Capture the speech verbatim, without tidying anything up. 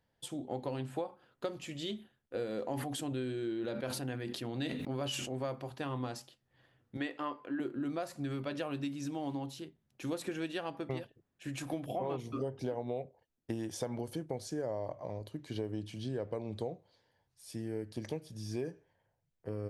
où, encore une fois, comme tu dis, euh, en fonction de la personne avec qui on est, on va, ch- on va porter un masque. Mais un, le, le masque ne veut pas dire le déguisement en entier. Tu vois ce que je veux dire un peu, Pierre? Tu, tu comprends Non, ma... je vois clairement. Et ça me refait penser à, à un truc que j'avais étudié il y a pas longtemps. C'est euh, quelqu'un qui disait,